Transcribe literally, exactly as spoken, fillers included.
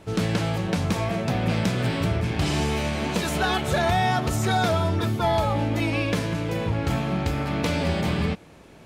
just like tell the sun before me.